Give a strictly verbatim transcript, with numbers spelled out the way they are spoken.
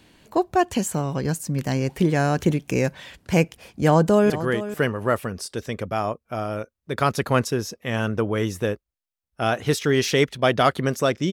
꽃밭에서였습니다. 예, 들려드릴게요. 백여덟. It's a great frame of reference to think about uh, the consequences and the ways that uh, history is shaped by documents like these.